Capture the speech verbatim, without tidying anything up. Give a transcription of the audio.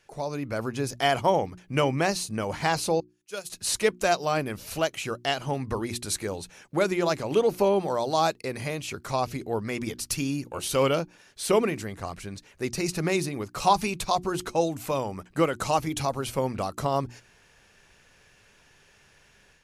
Quality beverages at home. No mess, no hassle. Just skip that line and flex your at-home barista skills. Whether you like a little foam or a lot, enhance your coffee, or maybe it's tea or soda. So many drink options. They taste amazing with Coffee Toppers Cold Foam. Go to coffee toppers foam dot com.